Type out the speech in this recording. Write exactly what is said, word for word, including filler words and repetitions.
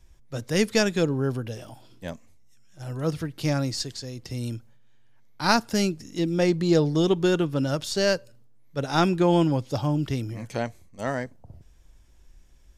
but they've got to go to Riverdale. Yep. Uh, Rutherford County six A team. I think it may be a little bit of an upset, but I'm going with the home team here. Okay. All right.